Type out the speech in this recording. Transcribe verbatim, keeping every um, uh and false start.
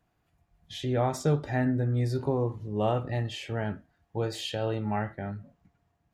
She also penned the musical "Love and Shrimp" with Shelly Markham.